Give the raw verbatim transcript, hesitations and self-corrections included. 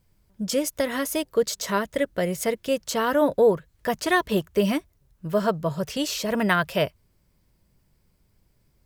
जिस तरह से कुछ छात्र परिसर के चारों ओर कचरा फेंकते हैं, वह बहुत ही शर्मनाक है।